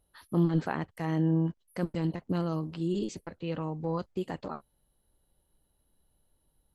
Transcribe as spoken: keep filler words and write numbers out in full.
memanfaatkan kemajuan teknologi seperti robotik atau